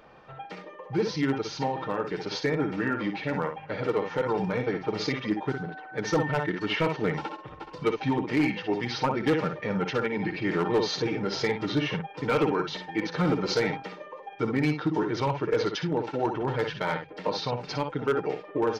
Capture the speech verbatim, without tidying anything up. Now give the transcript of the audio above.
This year the small car gets a standard rear-view camera ahead of a federal mandate for the safety equipment and some package reshuffling. The fuel gauge will be slightly different and the turning indicator will stay in the same position. In other words, it's kind of the same. The Mini Cooper is offered as a two or four door hatchback, a soft top convertible, or a